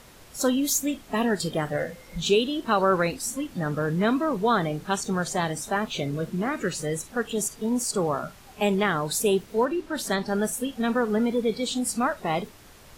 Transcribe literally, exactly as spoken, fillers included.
so you sleep better together. J D Power ranked Sleep Number number one in customer satisfaction with mattresses purchased in-store. And now save forty percent on the Sleep Number limited edition smart bed